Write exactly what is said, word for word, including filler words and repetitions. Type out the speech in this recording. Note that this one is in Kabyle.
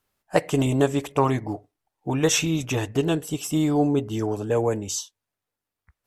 Akken yenna Victor Hugo: Ulac i iǧehden am tikti iwumi d-yewweḍ lawan-is.